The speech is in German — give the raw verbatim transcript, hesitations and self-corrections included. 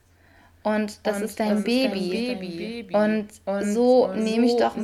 Und das und ist dein das Baby. Ist dein Baby. Und, und so und nehme ich doch